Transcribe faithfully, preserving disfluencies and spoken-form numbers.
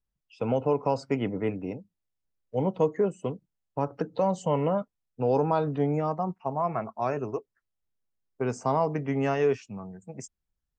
İşte motor kaskı gibi bildiğin. Onu takıyorsun. Taktıktan sonra normal dünyadan tamamen ayrılıp böyle sanal bir dünyaya ışınlanıyorsun.